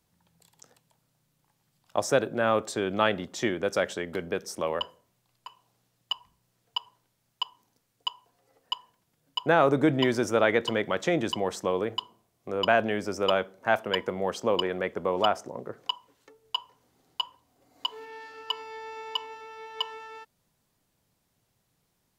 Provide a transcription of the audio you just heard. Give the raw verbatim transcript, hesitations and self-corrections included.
I'll set it now to ninety-two. That's actually a good bit slower. Now, the good news is that I get to make my changes more slowly. The bad news is that I have to make them more slowly and make the bow last longer.